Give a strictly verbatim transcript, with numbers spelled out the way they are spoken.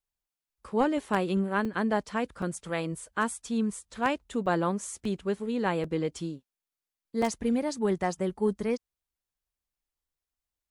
Qualifying run under tight constraints as teams tried to balance speed with reliability. Las primeras vueltas del Q tres